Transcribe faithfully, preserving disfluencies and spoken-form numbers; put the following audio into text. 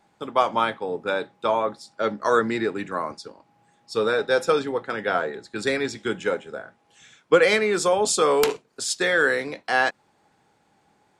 about Michael that dogs um, are immediately drawn to him. So that, that tells you what kind of guy he is, because Annie's a good judge of that. But Annie is also staring at